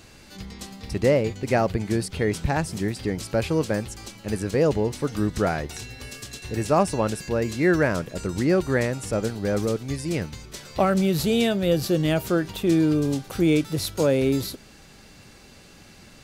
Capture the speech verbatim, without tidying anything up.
Today, the Galloping Goose carries passengers during special events and is available for group rides. It is also on display year-round at the Rio Grande Southern Railroad Museum. Our museum is an effort to create displays